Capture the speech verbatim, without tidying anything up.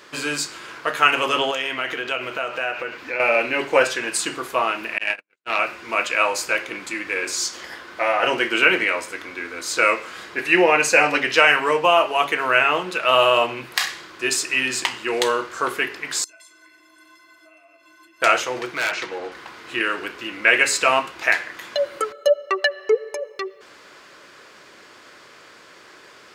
are kind of a little lame. I could have done without that, but uh, no question, it's super fun, and not much else that can do this. Uh, I don't think there's anything else that can do this. So if you want to sound like a giant robot walking around, um, this is your perfect accessory. Uh, Mashable with Mashable here with the Mega Stomp Panic.